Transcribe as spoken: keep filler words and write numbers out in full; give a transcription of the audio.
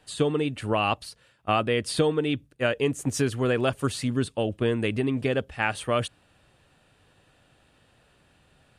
so many drops. Uh, they had so many uh, instances where they left receivers open. They didn't get a pass rush.